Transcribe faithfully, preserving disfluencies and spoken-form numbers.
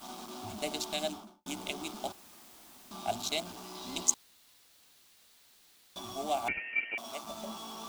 محتاج اشتغل كتير قوي الفترة علشان نفسي هو حتة